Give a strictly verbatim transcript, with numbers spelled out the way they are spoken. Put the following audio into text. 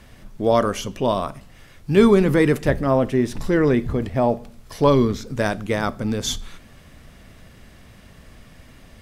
water supply. New innovative technologies clearly could help close that gap in this